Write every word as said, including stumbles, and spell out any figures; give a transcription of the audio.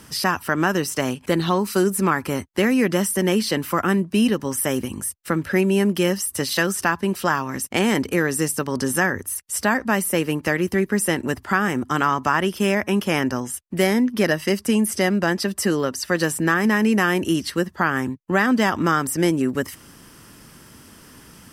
Shop for Mother's Day, then Whole Foods Market. They're your destination for unbeatable savings. From premium gifts to show-stopping flowers and irresistible desserts. Start by saving thirty-three percent with Prime on all body care and candles. Then get a fifteen stem bunch of tulips for just nine ninety-nine each with Prime. Round out Mom's menu with